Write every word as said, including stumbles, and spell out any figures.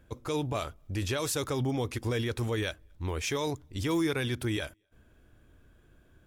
Kalba – didžiausia kalbų mokykla Lietuvoje. Nuo šiol jau yra Alytuje.